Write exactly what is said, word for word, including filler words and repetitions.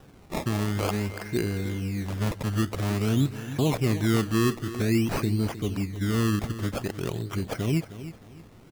jak zapozytorem. Można byłoby tutaj przyjąć pod udział, że takie dzieciom.